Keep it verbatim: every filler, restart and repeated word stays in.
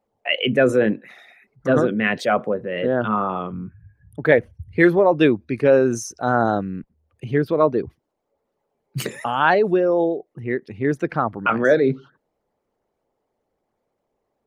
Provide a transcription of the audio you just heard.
it doesn't it doesn't uh-huh. match up with it. Yeah. Um, okay, here's what I'll do because um, here's what I'll do. I will here. Here's the compromise. I'm ready.